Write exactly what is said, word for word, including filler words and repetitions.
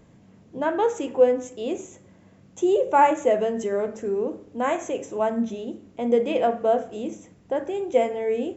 number sequence is T five seven zero two nine six one G and the date of birth is thirteen January